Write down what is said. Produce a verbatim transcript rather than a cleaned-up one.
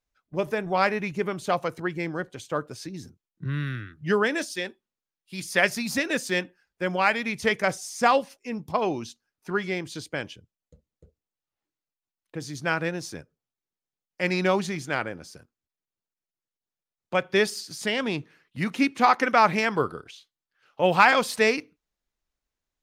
Well, then why did he give himself a three-game rip to start the season? Mm. You're innocent. He says he's innocent. Then why did he take a self-imposed three-game suspension? Because he's not innocent. And he knows he's not innocent. But this, Sammy, you keep talking about hamburgers. Ohio State,